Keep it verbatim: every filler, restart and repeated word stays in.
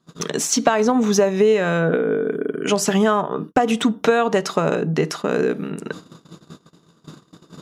si par exemple vous avez, euh, j'en sais rien, pas du tout peur d'être, d'être, euh,